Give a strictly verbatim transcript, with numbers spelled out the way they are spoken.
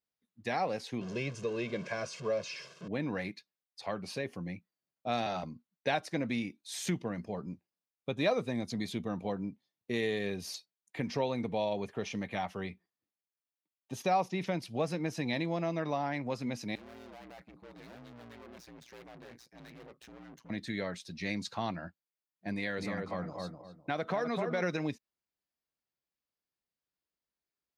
Dallas, who leads the league in pass rush win rate, it's hard to say for me. Um, that's going to be super important. But the other thing that's going to be super important is controlling the ball with Christian McCaffrey. The Dallas defense wasn't missing anyone on their line, wasn't missing anyone on their linebacking core. The only one they were missing was Trayvon Diggs, and they gave up two hundred twenty-two yards to James Conner and the Arizona, the Arizona Cardinals. Cardinals. Now, the Cardinals, now, the Cardinals are better than we